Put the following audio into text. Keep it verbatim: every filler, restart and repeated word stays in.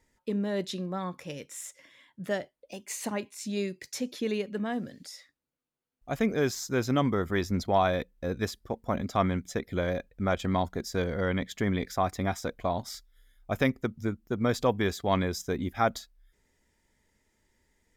emerging markets that excites you particularly at the moment? I think there's there's a number of reasons why at this point in time in particular, emerging markets are, are an extremely exciting asset class. I think the, the, the most obvious one is that you've had